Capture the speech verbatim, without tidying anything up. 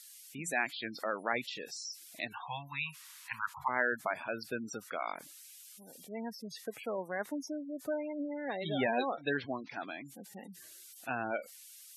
These actions are righteous and holy and required by husbands of God. Do they have some scriptural references we're putting in here? I don't yeah, know. There's one coming. Okay. Uh,